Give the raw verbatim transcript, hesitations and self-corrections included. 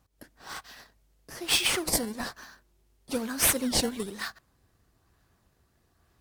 很是受损了，有劳司令修理了。